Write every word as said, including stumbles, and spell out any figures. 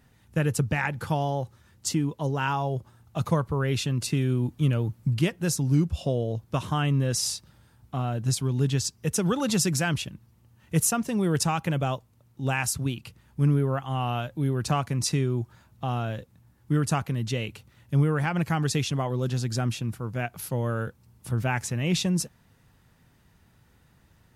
that it's a bad call to allow a corporation to, you know, get this loophole behind this uh, this religious. It's a religious exemption. It's something we were talking about last week when we were uh, we were talking to uh, we were talking to Jake, and we were having a conversation about religious exemption for va- for for vaccinations.